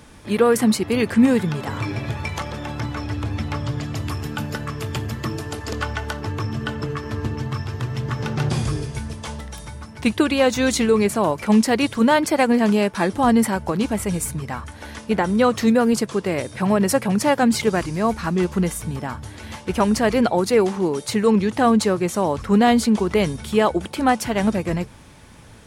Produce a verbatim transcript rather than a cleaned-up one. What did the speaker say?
일월 삼십일 금요일입니다. 빅토리아주 질롱에서 경찰이 도난 차량을 향해 발포하는 사건이 발생했습니다. 이 남녀 두 명이 체포돼 병원에서 경찰 감시를 받으며 밤을 보냈습니다. 경찰은 어제 오후 질롱 뉴타운 지역에서 도난 신고된 기아 옵티마 차량을 발견했고